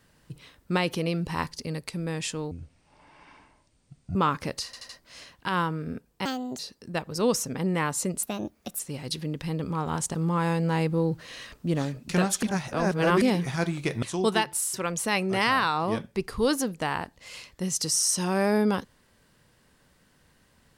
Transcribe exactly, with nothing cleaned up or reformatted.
make an impact in a commercial market. Um, and, and that was awesome. And now since then, it's the age of independent, my last and my own label, you know. Can I ask you, how, how, how, do you, yeah. how do you get... Well, good. That's what I'm saying okay. now. Yep. Because of that, there's just so much